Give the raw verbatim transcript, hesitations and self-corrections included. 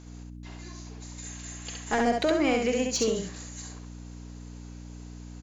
анатомия для детей